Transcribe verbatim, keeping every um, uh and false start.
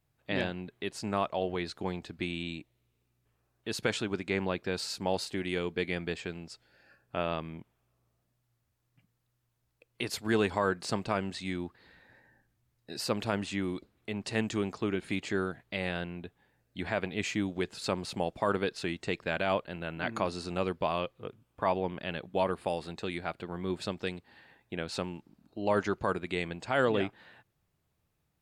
And yeah. it's not always going to be, especially with a game like this, small studio, big ambitions. Um, it's really hard. Sometimes you, sometimes you intend to include a feature and you have an issue with some small part of it, so you take that out, and then that mm-hmm. causes another bo- problem, and it waterfalls until you have to remove something, you know, some larger part of the game entirely. Yeah.